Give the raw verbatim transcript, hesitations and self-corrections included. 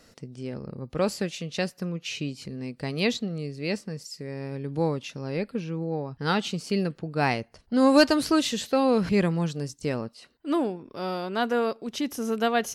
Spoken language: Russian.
это делаю. Вопросы очень часто мучительные. Конечно, неизвестность любого человека живого, она очень сильно пугает. Ну, в этом случае что, Ира, можно сделать? Ну, э, надо учиться задавать